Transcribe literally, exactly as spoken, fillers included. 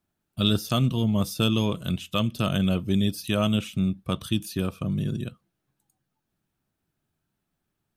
Alessandro Marcello entstammte einer venezianischen Patrizierfamilie.